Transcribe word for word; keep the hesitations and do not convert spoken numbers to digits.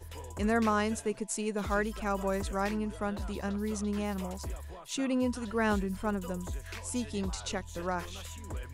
In their minds, they could see the hardy cowboys riding in front of the unreasoning animals, shooting into the ground in front of them, seeking to check the rush.